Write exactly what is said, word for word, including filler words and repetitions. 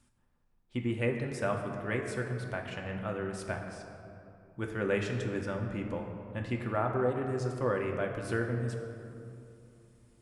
He behaved himself with great circumspection in other respects, with relation to his own people, and he corroborated his authority by preserving his